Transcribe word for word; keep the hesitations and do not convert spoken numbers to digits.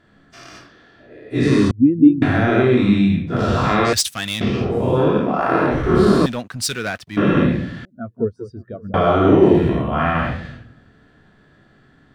Is winning having the highest financial goal? I personally don't consider that to be winning. Now, of course, this is governed by